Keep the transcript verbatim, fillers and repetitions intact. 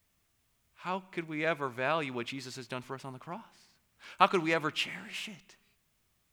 how could we ever value what Jesus has done for us on the cross? How could we ever cherish it?